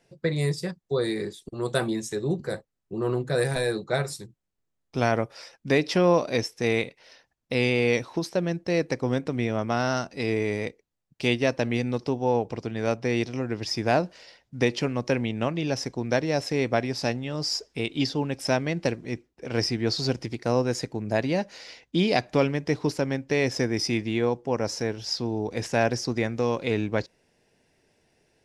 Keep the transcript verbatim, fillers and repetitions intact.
experiencias, pues uno también se educa, uno nunca deja de educarse. Claro. De hecho, este, eh, justamente te comento, mi mamá, eh, que ella también no tuvo oportunidad de ir a la universidad. De hecho, no terminó ni la secundaria hace varios años. Eh, hizo un examen, ter- eh, recibió su certificado de secundaria y actualmente justamente se decidió por hacer su, estar estudiando el bachillerato